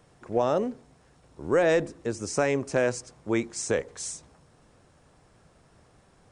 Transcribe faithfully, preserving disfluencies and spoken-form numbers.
one. Red is the same test week six.